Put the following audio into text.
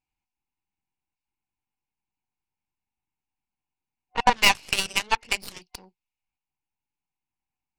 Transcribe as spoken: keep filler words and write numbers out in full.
Oh, minha filha, não acredito.